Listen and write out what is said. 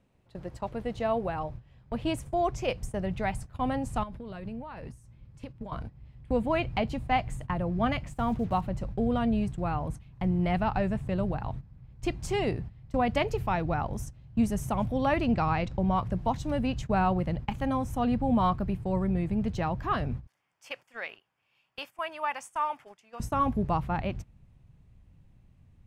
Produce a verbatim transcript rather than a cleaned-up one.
to the top of the gel well? Well, here's four tips that address common sample loading woes. Tip one, to avoid edge effects, add a one x sample buffer to all unused wells and never overfill a well. Tip two, to identify wells, use a sample loading guide or mark the bottom of each well with an ethanol-soluble marker before removing the gel comb. Tip three, if when you add a sample to your sample buffer, it